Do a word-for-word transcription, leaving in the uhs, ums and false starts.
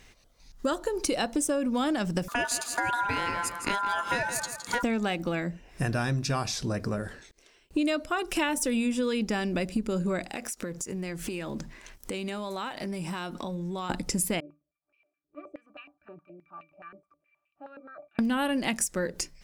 Welcome to episode one of the First Furbies. Heather Legler. And I'm Josh Legler. You know, podcasts are usually done by people who are experts in their field. They know a lot and they have a lot to say. This is a backpacking podcast. However, I'm not an expert.